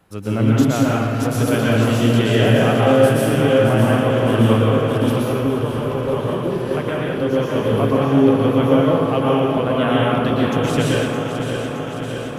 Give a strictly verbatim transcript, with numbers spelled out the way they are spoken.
Bardzo dynamiczna, zazwyczaj się dzieje, ale tak jak do albo palenia oczywiście